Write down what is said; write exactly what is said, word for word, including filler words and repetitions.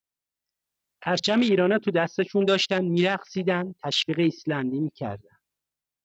پرچم ایران رو تو دستشون داشتن، میرقصیدن، تشویق ایسلندی میکردن.